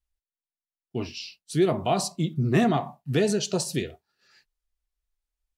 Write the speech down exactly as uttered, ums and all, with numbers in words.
Kužiš, svira bas i nema veze šta svira.